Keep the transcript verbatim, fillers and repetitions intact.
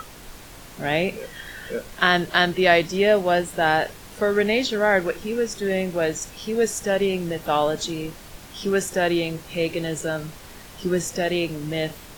right? Yeah. Yeah. And and the idea was that for René Girard, what he was doing was he was studying mythology, he was studying paganism, he was studying myth,